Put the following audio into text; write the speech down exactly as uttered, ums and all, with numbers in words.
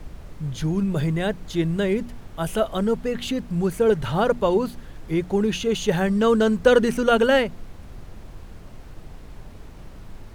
जून महिन्यात चेन्नईत असा अनपेक्षित मुसळधार पाऊस एकोणीसशे शहाण्णव नंतर दिसू लागलाय.